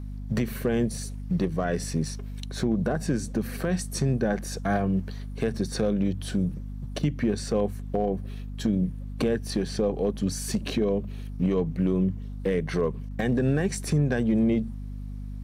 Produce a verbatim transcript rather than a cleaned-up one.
different devices. So that is the first thing that I'm here to tell you, to keep yourself off, to get yourself or to secure your Bloom AirDrop. And the next thing that you need